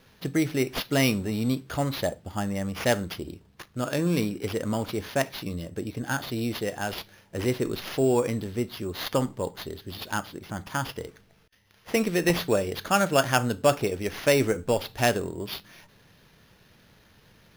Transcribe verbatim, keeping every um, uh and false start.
To briefly explain the unique concept behind the M E seventy, not only is it a multi-effects unit, but you can actually use it as, as if it was four individual stomp boxes, which is absolutely fantastic. Think of it this way, it's kind of like having the bucket of your favourite Boss pedals